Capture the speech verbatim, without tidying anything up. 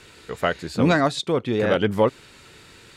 Jo, faktisk. Nogle gange også et stort dyr. Det kan ja. være lidt vold.